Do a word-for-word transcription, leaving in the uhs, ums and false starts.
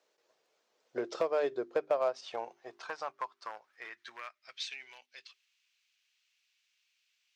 Le travail de préparation est très important et doit absolument être